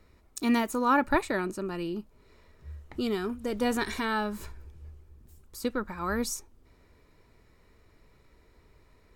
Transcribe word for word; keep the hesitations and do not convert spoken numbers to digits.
And that's a lot of pressure on somebody, you know, that doesn't have superpowers.